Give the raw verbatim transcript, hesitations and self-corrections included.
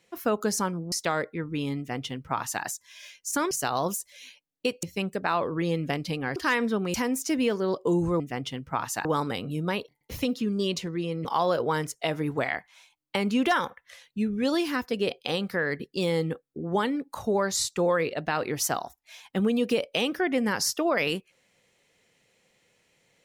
focus on start your reinvention process. Some selves, it think about reinventing our times when we tends to be a little over invention process, overwhelming. You might think you need to reinvent all at once everywhere, and you don't. You really have to get anchored in one core story about yourself. And when you get anchored in that story,